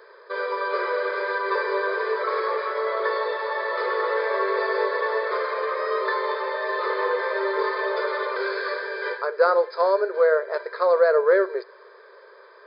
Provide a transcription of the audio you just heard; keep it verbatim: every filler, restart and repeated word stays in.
I'm Donald Tallman. We're at the Colorado Railroad Museum.